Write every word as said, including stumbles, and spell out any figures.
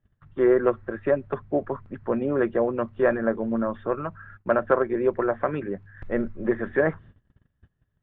que los trescientos cupos disponibles que aún nos quedan en la comuna de Osorno van a ser requeridos por la familia. En deserciones